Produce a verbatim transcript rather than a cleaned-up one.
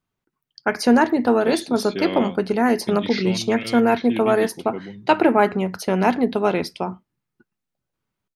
Акціонерні товариства за типом поділяються на публічні акціонерні товариства та приватні акціонерні товариства.